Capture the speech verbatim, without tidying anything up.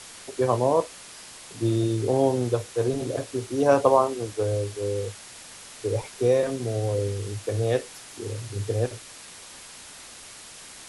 فيها نار، بيقوموا مدخّلين الأكل فيها طبعًا ب ب بإحكام وإمكانيات، بإمكانيات